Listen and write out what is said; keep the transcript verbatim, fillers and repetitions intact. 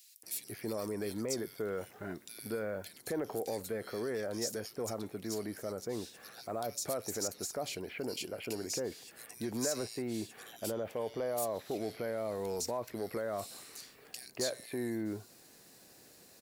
if you know what I mean. They've made it to right. the pinnacle of their career, and yet they're still having to do all these kind of things. And I personally think that's discussion. It shouldn't be. That shouldn't be the case. You'd never see an N F L player, or football player, or basketball player get to